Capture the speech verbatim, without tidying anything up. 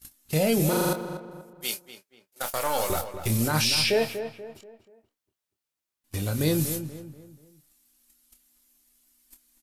che è una, una parola che nasce nella mente